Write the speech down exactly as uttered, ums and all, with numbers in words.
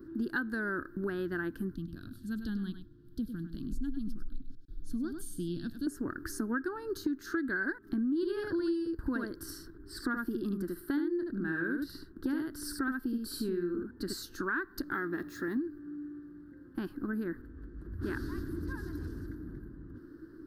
The other way that I can think of, because I've done like different things, nothing's working. So let's see if this works. So we're going to trigger, immediately put Scruffy in defend mode, get Scruffy to distract our veteran. Hey, over here. Yeah.